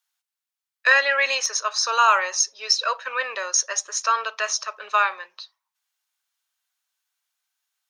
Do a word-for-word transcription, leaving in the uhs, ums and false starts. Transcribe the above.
Early releases of Solaris used OpenWindows as the standard desktop environment.